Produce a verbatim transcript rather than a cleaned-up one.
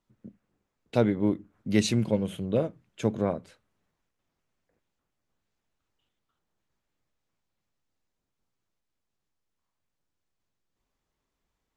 Tabii bu geçim konusunda çok rahat.